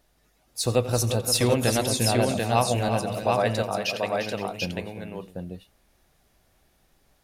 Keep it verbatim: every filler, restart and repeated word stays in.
Zur Repräsentation der nationalen Erfahrungen sind noch weitere Anstrengungen notwendig.